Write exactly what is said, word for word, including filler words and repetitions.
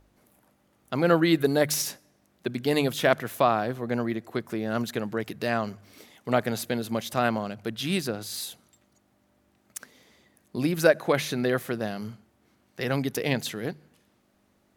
I'm going to read the next, the beginning of chapter five. We're going to read it quickly, and I'm just going to break it down. We're not going to spend as much time on it. But Jesus leaves that question there for them. They don't get to answer it.